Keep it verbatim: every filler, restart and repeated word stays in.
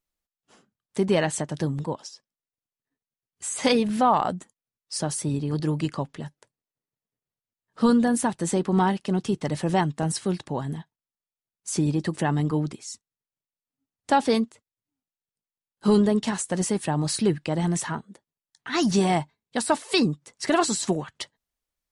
Det är deras sätt att umgås. Säg vad, sa Siri och drog i kopplet. Hunden satte sig på marken och tittade förväntansfullt på henne. Siri tog fram en godis. Ta fint. Hunden kastade sig fram och slukade hennes hand. Aj, jag sa fint. Ska det vara så svårt?